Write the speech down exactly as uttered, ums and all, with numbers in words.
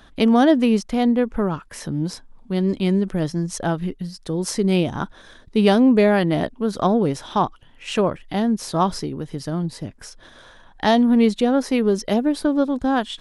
In one of these tender paroxysms, when in the presence of his Dulcinea, the young baronet was always hot, short, and saucy with his own sex, and when his jealousy was ever so little touched,